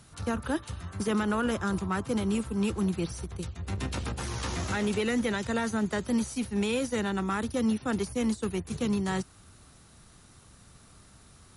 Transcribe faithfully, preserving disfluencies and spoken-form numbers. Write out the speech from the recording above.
Yarka izay manao ilay andro maty eny anivy ny université. Any ivelany dia nankalaza ny datin'ny sivy Mey izay nanamarika ny fandresen'ny Sovietika ny Nazi.